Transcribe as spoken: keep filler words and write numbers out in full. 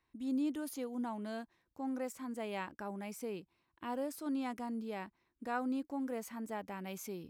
बिनि दसे उनावनो कंग्रेस हान्जाया गावनायसै आरो सनिया गान्धिआ गावनि कंग्रेस हान्जा दानायसै।